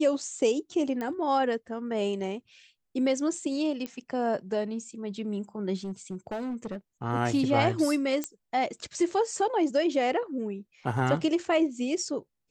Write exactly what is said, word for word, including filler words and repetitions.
eu sei que ele namora também, né? E mesmo assim, ele fica dando em cima de mim quando a gente se encontra. Ai, o que, que já vibes. É ruim mesmo. É, tipo, se fosse só nós dois, já era ruim. Uh-huh. Só que ele faz isso